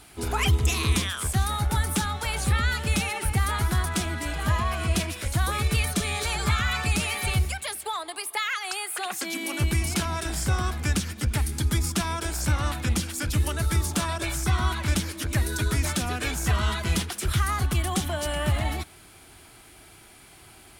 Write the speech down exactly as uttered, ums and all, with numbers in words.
Breakdown. Someone's always trying to stop my baby crying. Talk is really like it. If you just wanna be starting something. I said you wanna be starting something. You got to be starting something. Said you wanna be starting something. You got to be starting something. Too hard to get over.